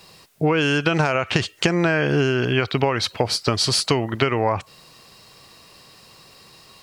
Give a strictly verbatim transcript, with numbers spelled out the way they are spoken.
Och i den här artikeln i Göteborgs-Posten så stod det då att